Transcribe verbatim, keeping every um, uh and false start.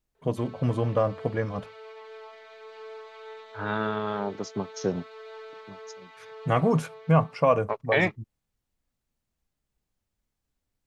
Chromosom da ein Problem hat. Ah, das macht Sinn. Das macht Sinn. Na gut, ja, schade. Okay.